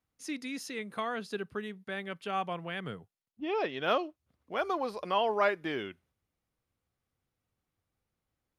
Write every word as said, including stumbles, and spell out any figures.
A C D C and Cars did a pretty bang-up job on Whammoo. Yeah, you know? Whammoo was an all right dude.